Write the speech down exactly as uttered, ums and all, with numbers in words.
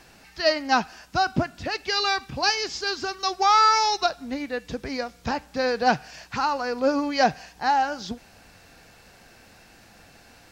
the particular places in the world that needed to be affected. Hallelujah. As